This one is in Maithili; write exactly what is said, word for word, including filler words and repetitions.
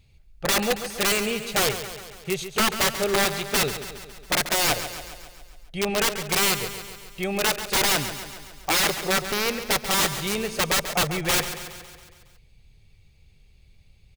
प्रमुख श्रेणी छै हिस्टोपैथोलॉजिकल प्रकार, ट्यूमरक ग्रेड, ट्यूमरक चरण, और प्रोटीन तथा जीन सभक अभिव्यक्ति।